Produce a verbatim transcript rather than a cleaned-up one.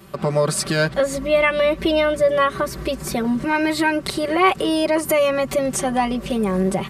pomorskie. Zbieramy pieniądze na hospicjum. Mamy żonkile i rozdajemy tym, co dali pieniądze.